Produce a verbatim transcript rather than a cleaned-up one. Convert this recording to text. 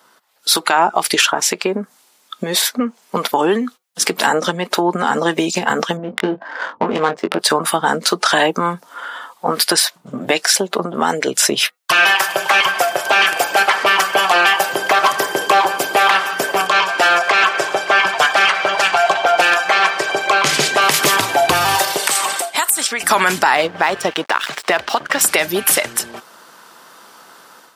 sogar auf die Straße gehen müssen und wollen. Es gibt andere Methoden, andere Wege, andere Mittel, um Emanzipation voranzutreiben. Und das wechselt und wandelt sich. Herzlich willkommen bei Weitergedacht, der Podcast der W Z.